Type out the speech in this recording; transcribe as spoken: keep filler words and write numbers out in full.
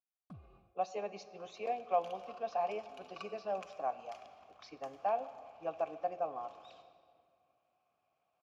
La seva distribució inclou múltiples àrees protegides a Austràlia Occidental i el Territori del Nord.